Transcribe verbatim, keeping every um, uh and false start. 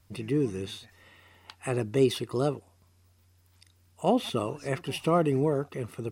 to do this at a basic level. Also, after starting work and for the